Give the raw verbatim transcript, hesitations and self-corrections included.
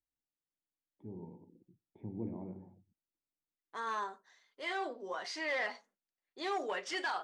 就挺无聊的。啊，因为我是，因为我知道